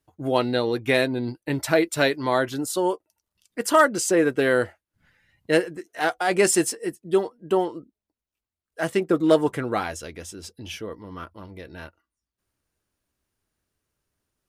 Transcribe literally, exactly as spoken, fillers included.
one nil again and, and tight, tight margins. So it's hard to say that they're, I guess it's, it's don't, don't, I think the level can rise, I guess is in short what I'm getting at.